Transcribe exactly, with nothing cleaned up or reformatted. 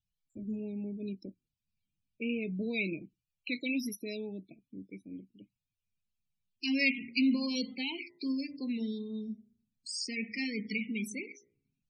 Es muy, muy bonito. Eh, bueno, ¿qué conociste de Bogotá? Empezando por ahí. A ver, en Bogotá estuve como cerca de tres meses.